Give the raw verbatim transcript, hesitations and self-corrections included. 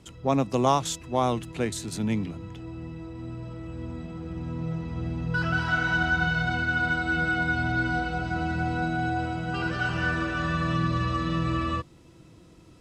one of the last wild places in England.